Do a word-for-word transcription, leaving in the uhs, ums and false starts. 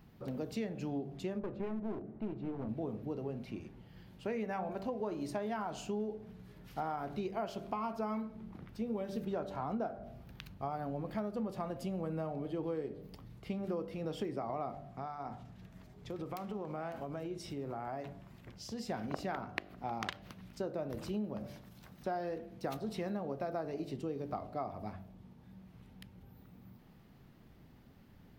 整个建筑坚不坚固、地基稳不稳固的问题。所以呢，我们透过以赛亚书啊第二十八章，经文是比较长的啊，我们看到这么长的经文呢，我们就会听都听得睡着了啊。求主帮助我们，我们一起来思想一下啊这段的经文。在讲之前呢，我带大家一起做一个祷告，好吧？